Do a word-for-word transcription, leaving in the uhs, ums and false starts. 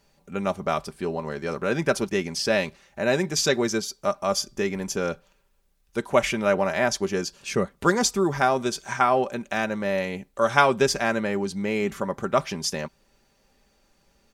enough about to feel one way or the other. But I think that's what Dagan's saying. And I think this segues us, uh, us Dagan, into the question that I want to ask, which is, sure, bring us through how this, how an anime, or how this anime was made from a production standpoint.